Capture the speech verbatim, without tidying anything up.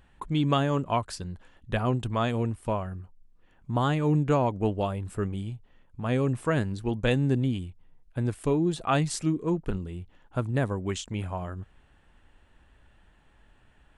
me my own oxen down to my own farm. My own dog will whine for me, my own friends will bend the knee, and the foes I slew openly have never wished me harm.